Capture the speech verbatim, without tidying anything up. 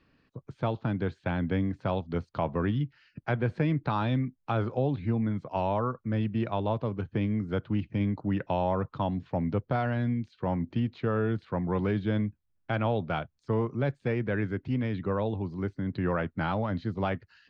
self-understanding, self-discovery. At the same time, as all humans are, maybe a lot of the things that we think we are come from the parents, from teachers, from religion, and all that. So let's say there is a teenage girl who's listening to you right now, and she's like,